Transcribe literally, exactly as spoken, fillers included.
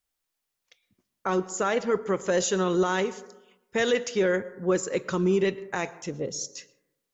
Outside her professional life, Pelletier was a committed activist.